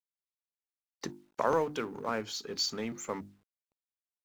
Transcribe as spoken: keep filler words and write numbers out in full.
The borough derives its name from